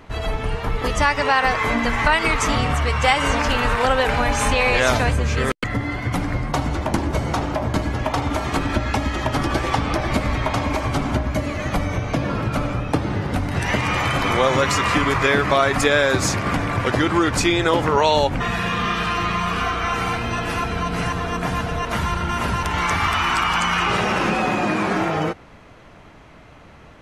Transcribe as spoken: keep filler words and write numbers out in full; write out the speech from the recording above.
We talk about uh, the funner teens, but Dez's routine is a little bit more serious yeah, choice of sure. music. Well executed there by Dez. A good routine overall.